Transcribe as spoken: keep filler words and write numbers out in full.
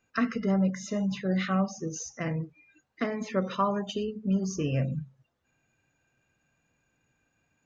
Academic Center houses an anthropology museum.